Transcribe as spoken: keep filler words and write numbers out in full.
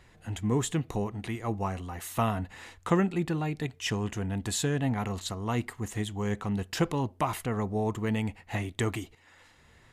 and most importantly a wildlife fan, currently delighting children and discerning adults alike with his work on the triple BAFTA award-winning Hey Duggee.